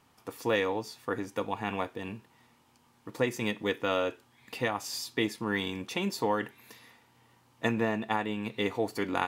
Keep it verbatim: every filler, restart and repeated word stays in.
the flails for his double hand weapon, replacing it with a Chaos Space Marine chainsword, and then adding a holstered